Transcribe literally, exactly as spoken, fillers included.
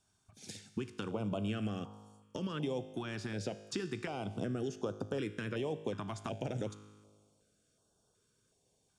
Victor Wembanyama omaan joukkueeseensa. Siltikään emme usko, että pelit näitä joukkueita vastaan paradoksi